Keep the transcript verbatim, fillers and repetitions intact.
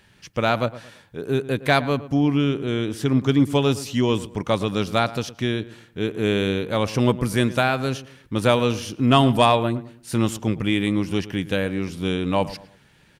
esperava, uh, acaba por uh, ser um bocadinho falacioso por causa das datas que uh, uh, elas são apresentadas, mas elas não valem se não se cumprirem os dois critérios de novos